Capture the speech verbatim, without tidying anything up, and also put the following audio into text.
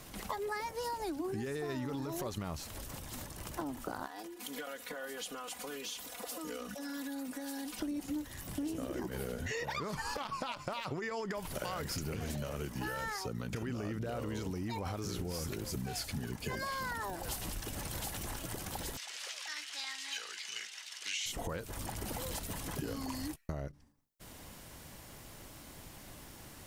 Am I the only one? Yeah, yeah, yeah. You gotta live for us, Mouse. Oh God. You gotta carry us, Mouse, please. Oh yeah. God, oh God, please, please. Oh, I made a... we all got fucked. I accidentally nodded yes. I meant Can we leave now? No. Do we just leave? Well, how does this work? There's a miscommunication. No. God damn it. Yeah, we can leave. Just quit? Yeah. Alright.